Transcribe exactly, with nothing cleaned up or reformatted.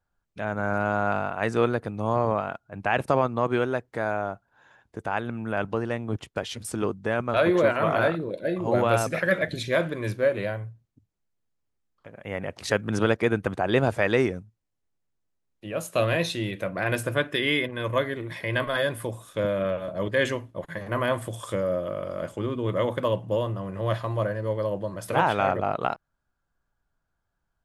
انا عايز اقول لك ان هو، انت عارف طبعا ان هو بيقول لك آه، تتعلم البودي لانجوج بتاع الشخص اللي قدامك ايوه يا وتشوف عم، بقى. ايوه ايوه، هو بس دي حاجات بقى اكليشيهات بالنسبه لي يعني. يعني اكليشات بالنسبه لك ايه ده؟ انت بتعلمها فعليا. يا اسطى ماشي، طب انا استفدت ايه ان الراجل حينما ينفخ آه، اوداجه، او حينما ينفخ آه، خدوده، ويبقى هو كده غضبان، او ان هو يحمر عينيه يبقى هو كده غضبان؟ ما لا استفدتش لا حاجه. لا لا